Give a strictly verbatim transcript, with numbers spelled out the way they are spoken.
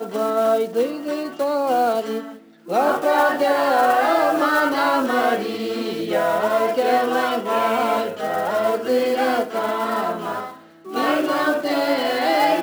Vai deitar lá pra dama na Maria, que ela vai fazer a cama, mas não tem